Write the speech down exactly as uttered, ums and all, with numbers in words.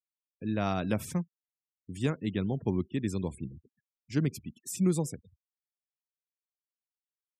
la, la faim vient également provoquer des endorphines. Je m'explique. Si nos ancêtres